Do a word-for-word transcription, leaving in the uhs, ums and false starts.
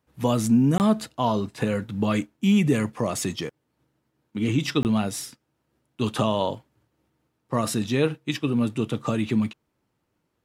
was not altered by either procedure. میگه هیچ کدوم از دوتا پروسیجر، هیچ کدوم از دوتا کاری که ما